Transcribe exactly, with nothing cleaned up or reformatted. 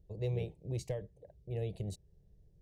Then we, we start, you know, you can